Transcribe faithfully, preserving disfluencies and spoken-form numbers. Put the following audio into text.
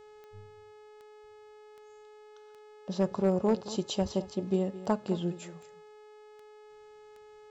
Закрой рот, сейчас я тебе так изучу.